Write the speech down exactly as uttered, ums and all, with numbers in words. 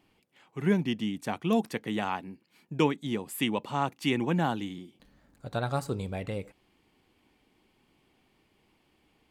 เรื่องดีๆจากโลกจักรยานโดยเอี่ยวศิวภาคเจียนวนาลีขอต้อนรับเข้าสู่นิวไบเด็ก